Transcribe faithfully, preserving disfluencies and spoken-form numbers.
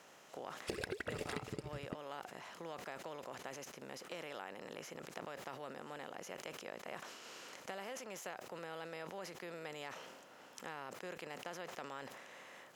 luokkua, joka voi olla luokka- ja koulukohtaisesti myös erilainen, eli siinä pitää voi ottaa huomioon monenlaisia tekijöitä. Ja täällä Helsingissä, kun me olemme jo vuosikymmeniä ää, pyrkineet tasoittamaan